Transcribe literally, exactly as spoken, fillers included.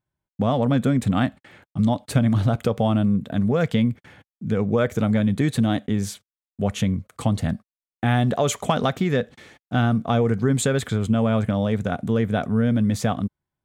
well, what am I doing tonight? I'm not turning my laptop on and, and working. The work that I'm going to do tonight is watching content. And I was quite lucky that um, I ordered room service because there was no way I was going to leave that leave that room and miss out on